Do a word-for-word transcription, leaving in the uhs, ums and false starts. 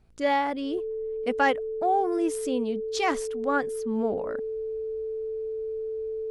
Daddy, if I'd only seen you just once more.